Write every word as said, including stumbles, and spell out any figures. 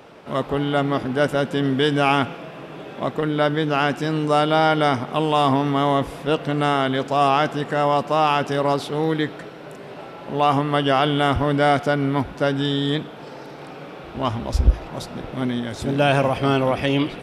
وكل محدثة بدعة وكل بدعة ضلالة. اللهم وفقنا لطاعتك وطاعة رسولك، اللهم اجعلنا هداة مهتدين. اللهم اصلح واصلح ونيتنا. بسم الله الرحمن الرحيم.